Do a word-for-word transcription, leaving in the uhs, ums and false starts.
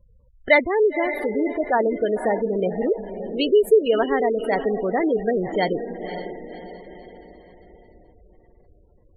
ప్రధానిగా సుదీర్ఘకాలం కొనసాగిన నెహ్రూ విదేశీ వ్యవహారాల శాఖను కూడా నిర్వహించారు.